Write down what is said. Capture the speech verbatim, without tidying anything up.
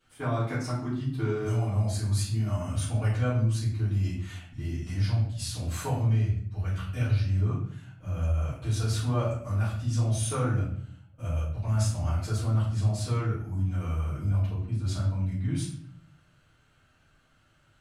Faire quatre cinq audits euh... Non, non, c'est aussi mieux. Hein. Ce qu'on réclame, nous, c'est que les, les, les gens qui sont formés pour être R G E, euh, que ce soit un artisan seul, euh, pour l'instant, hein, que ce soit un artisan seul ou une, une entreprise de cinquante gugus,